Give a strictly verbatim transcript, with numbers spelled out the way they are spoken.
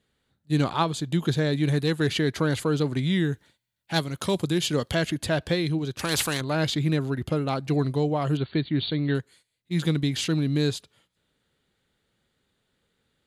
You know, obviously Duke has had, you know, had their fair share of transfers over the year, having a couple this year. Patrick Tape, who was a transfer in last year, he never really played it out. Jordan Goldwire, who's a fifth-year senior, he's going to be extremely missed.